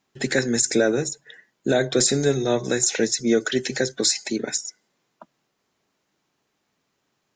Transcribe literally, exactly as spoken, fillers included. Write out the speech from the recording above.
Críticas mezcladas, la actuación de Loveless recibió críticas positivas.